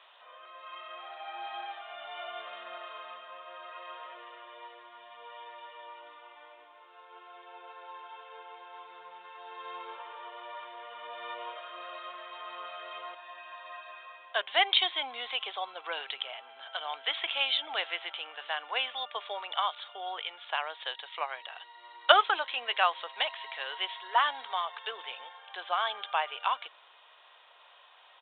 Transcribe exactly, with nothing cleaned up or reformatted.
Adventures in Music is on the road again, and on this occasion we're visiting the Van Wezel Performing Arts Hall in Sarasota, Florida. Overlooking the Gulf of Mexico, this landmark building, designed by the architect